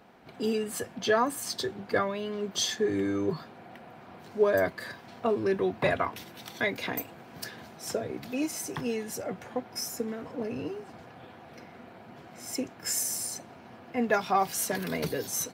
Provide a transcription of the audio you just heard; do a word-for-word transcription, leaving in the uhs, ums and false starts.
is just going to work a little better. Okay, so this is approximately six and a half centimeters.